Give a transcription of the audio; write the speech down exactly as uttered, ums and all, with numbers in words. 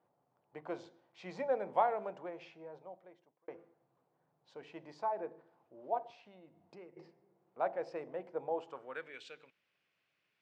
because she's in an environment where she has no place to pray. So she decided what she did, like I say, make the most of whatever your circumstances.